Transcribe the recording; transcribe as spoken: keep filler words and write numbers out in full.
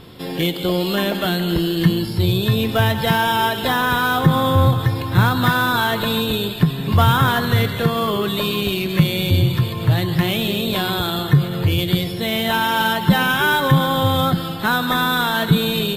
कि तुम बंसी बजा जाओ हमारी बाल टोली में, कन्हैया फिर से आ जाओ हमारी